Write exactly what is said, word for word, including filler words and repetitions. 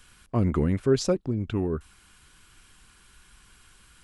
I'm going for a cycling tour.